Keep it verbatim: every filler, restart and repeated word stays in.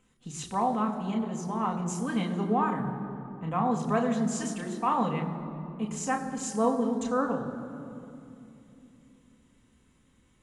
He sprawled off the end of his log and slid into the water, and all his brothers and sisters followed him, except the slow little turtle.